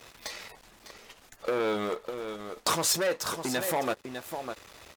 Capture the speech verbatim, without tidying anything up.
euh, euh, transmettre une information